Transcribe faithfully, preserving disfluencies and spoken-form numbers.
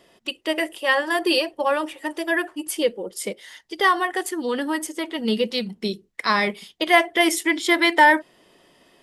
দিকটাকে খেয়াল না দিয়ে বরং সেখান থেকে আরো পিছিয়ে পড়ছে, যেটা আমার কাছে মনে হয়েছে যে একটা নেগেটিভ দিক। আর এটা একটা স্টুডেন্ট হিসেবে তার